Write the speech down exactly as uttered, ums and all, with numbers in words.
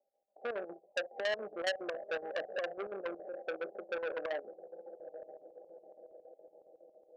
Two, perform blood mapping of every major political event.